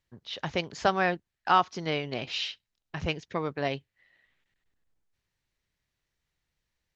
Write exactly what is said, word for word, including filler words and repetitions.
lunch. I think somewhere afternoonish. I think it's probably.